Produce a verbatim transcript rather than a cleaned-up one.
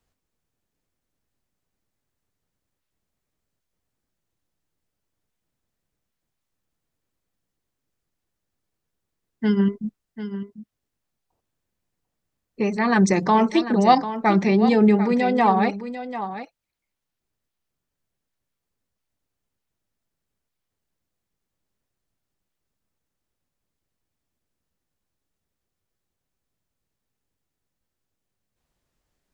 Ừ. Ừ. Kể ra làm trẻ con Kể ra thích làm đúng trẻ không? con thích Cảm thấy đúng không? nhiều niềm Cảm vui nho thấy nhiều nhỏ ấy. niềm vui nho nhỏ ấy.